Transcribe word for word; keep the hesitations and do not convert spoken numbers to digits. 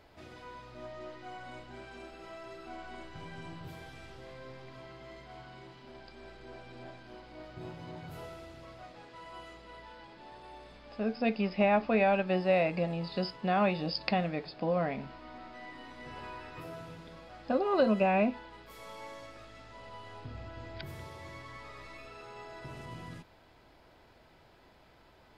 So it looks like he's halfway out of his egg, and he's just, now he's just kind of exploring. Hello, little guy.